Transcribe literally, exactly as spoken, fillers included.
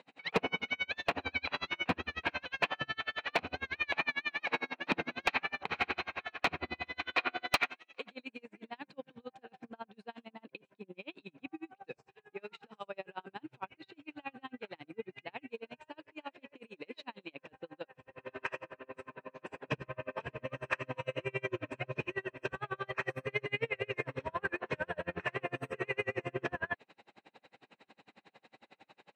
Egeli Gezginler Topluluğu tarafından düzenlenen etkinliğe ilgi büyüktü. Yağışlı havaya rağmen farklı şehirlerden gelen yörükler geleneksel kıyafetleriyle şenliğe katıldı.